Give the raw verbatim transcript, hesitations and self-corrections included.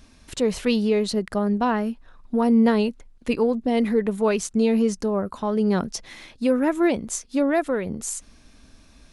After three years had gone by, one night, the old man heard a voice near his door calling out, "Your Reverence! Your Reverence!"